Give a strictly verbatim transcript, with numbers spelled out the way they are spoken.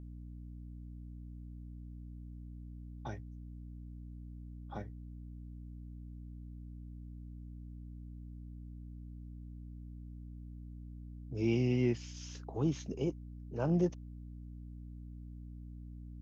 はい。はい。ええ、すごいっすね。え、なんで